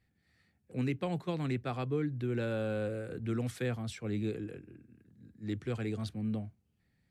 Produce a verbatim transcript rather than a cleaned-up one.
On n'est pas encore dans les paraboles de, la, de l'enfer hein, sur les, les pleurs et les grincements de dents.